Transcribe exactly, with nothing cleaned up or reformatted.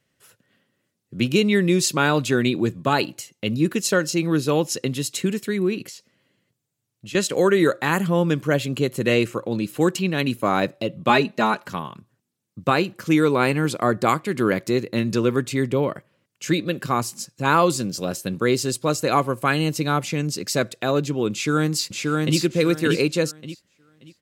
Begin your new smile journey with Byte, and you could start seeing results in just two to three weeks. Just order your at-home impression kit today for only fourteen ninety-five dollars at byte dot com. Byte clear aligners are doctor-directed and delivered to your door. Treatment costs thousands less than braces, plus they offer financing options, accept eligible insurance, insurance, and you could pay with your H S...